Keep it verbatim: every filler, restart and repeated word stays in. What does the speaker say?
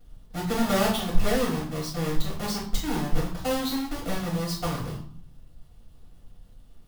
You can imagine the carrying this mantle as a tube enclosing the enemy's body.